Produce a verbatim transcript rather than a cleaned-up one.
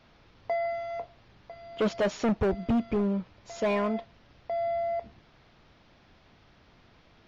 Just a simple beeping sound.